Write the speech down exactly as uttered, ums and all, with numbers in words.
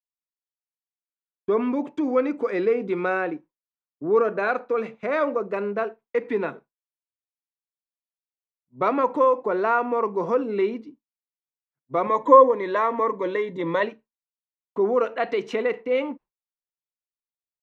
Tombouctou woni ko e leydi Mali, wuro dartol hewngo gandal e pinal. Bamako ko laamorgo hol leydi. Bamako woni laamorgo leydi Mali, ko wuro ɗate celeteŋ.